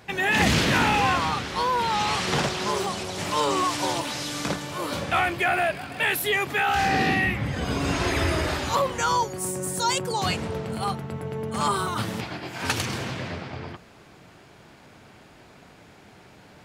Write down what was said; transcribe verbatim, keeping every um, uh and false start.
I'm gonna miss you, Billy! Oh no! Cycloid! Uh, uh.